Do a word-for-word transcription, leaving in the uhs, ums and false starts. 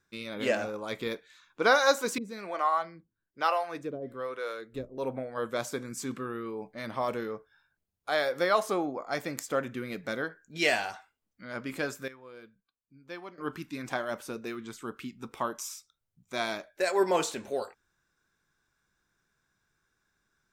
me, and I didn't yeah. really like it. But as the season went on, not only did I grow to get a little more invested in Subaru and Haru, I, they also, I think, started doing it better. Yeah. Uh, because they would, they wouldn't repeat the entire episode. They would just repeat the parts that... That were most important.